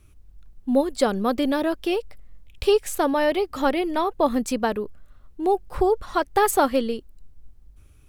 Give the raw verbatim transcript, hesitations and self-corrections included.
ମୋ ଜନ୍ମଦିନର କେକ୍ ଠିକ୍ ସମୟରେ ଘରେ ନ ପହଞ୍ଚିବାରୁ ମୁଁ ଖୁବ୍ ହତାଶ ହେଲି।